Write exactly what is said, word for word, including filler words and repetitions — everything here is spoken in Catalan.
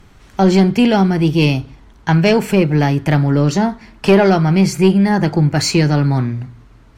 El gentilhome digué, amb veu feble i tremolosa, que era l'home més digne de compassió del món.